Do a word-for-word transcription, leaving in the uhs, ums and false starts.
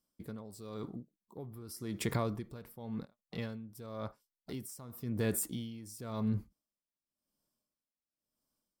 You can also obviously check out the platform, and uh, it's something that is um,